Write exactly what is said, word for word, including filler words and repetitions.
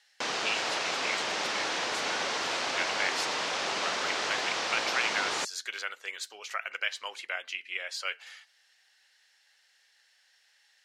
Training analysis is as good as anything in sports track and the best multi-band G P S. So